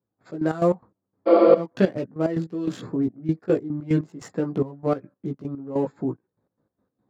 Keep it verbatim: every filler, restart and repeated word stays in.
For now, doctors advise those with weaker immune systems to avoid eating raw food.